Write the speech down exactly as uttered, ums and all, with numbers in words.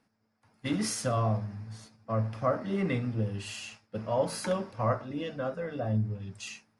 These songs are partly in English but also partly in another language.